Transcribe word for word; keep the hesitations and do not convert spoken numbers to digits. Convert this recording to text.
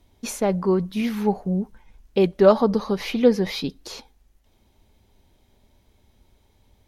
Isago-Duvauroux est d'ordre philosophique.